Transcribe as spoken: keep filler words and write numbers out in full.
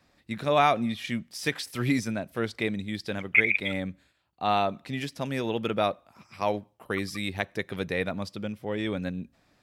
You go out and you shoot six threes in that first game in Houston, have a great game. Um, can you just tell me a little bit about how crazy, hectic of a day that must have been for you? And then